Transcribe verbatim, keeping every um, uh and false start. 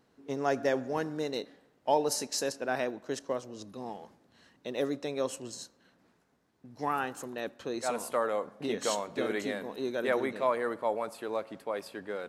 In like that one minute, all the success that I had with Crisscross was gone. And everything else was grind from that place. Got to start over. Keep yes, going. Do it again. Yeah, we again. call here, we call once you're lucky, twice you're good.